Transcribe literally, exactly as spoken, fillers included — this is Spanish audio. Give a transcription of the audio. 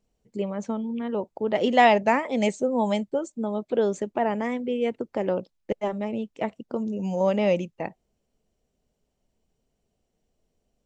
Climas son una locura. Y la verdad, en estos momentos no me produce para nada envidia tu calor. Déjame a mí aquí con mi modo neverita.